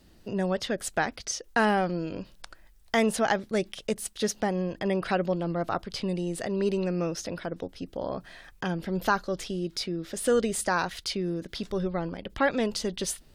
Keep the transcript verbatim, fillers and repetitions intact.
know what to expect. Um, and so I've like it's just been an incredible number of opportunities and meeting the most incredible people, um, from faculty to facility staff to the people who run my department to just